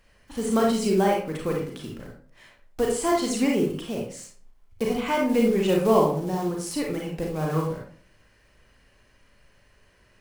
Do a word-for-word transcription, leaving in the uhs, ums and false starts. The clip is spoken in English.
"As much as you like," retorted the keeper. "But such is really the case. If it hadn't been for Gevrol, the man would certainly have been run over."